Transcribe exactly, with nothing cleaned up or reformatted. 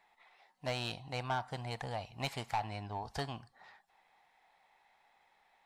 ได้ได้มากขึ้นเรื่อยๆนี่คือการเรียนรู้ซึ่ง